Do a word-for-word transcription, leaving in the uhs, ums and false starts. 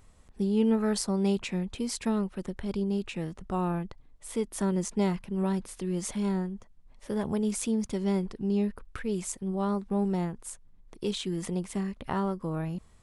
The universal nature, too strong for the petty nature of the bard, sits on his neck and writes through his hand, so that when he seems to vent mere caprice and wild romance, the issue is an exact allegory.